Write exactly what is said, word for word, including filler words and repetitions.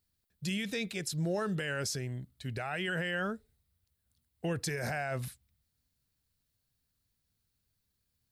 Do you think it's more embarrassing to dye your hair or to have